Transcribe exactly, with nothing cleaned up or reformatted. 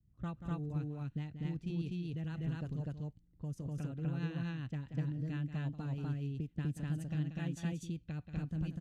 ครอบครัวและผู้ที่ได้รับผลกระทบโฆษกกล่าวด้วยว่าจะดำเนินการต่อไปติดตามสถานการณ์ใกล้ชิดกับพันธมิตร